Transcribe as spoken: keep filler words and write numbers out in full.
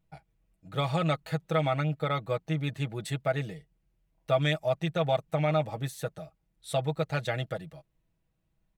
ଗ୍ରହ ନକ୍ଷତ୍ରମାନଙ୍କର ଗତିବିଧି ବୁଝିପାରିଲେ, ତମେ ଅତୀତ ବର୍ତ୍ତମାନ ଭବିଷ୍ୟତ ସବୁକଥା ଜାଣିପାରିବ ।